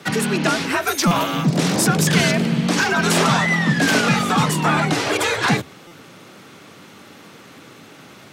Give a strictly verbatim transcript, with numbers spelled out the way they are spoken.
Cause we don't have a job. Some scared and others rob. We're Foxborough. We do